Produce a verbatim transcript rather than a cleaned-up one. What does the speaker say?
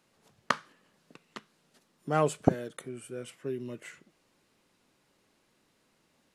mouse pad, because that's pretty much